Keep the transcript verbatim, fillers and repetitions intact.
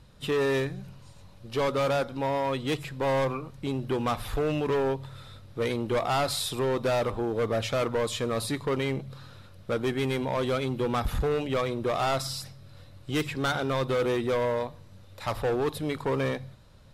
که جا دارد ما یک بار این دو مفهوم رو و این دو اصل رو در حقوق بشر بازشناسی کنیم و ببینیم آیا این دو مفهوم یا این دو اصل یک معنا داره یا تفاوت میکنه